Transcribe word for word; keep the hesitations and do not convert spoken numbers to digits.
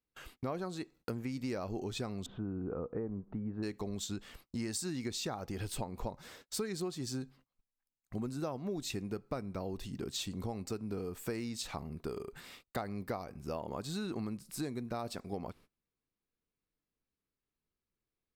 然后像是 Nvidia 或像是呃 A M D 这些公司也是一个下跌的状况，所以说其实我们知道目前的半导体的情况真的非常的尴尬，你知道吗？就是我们之前跟大家讲过嘛。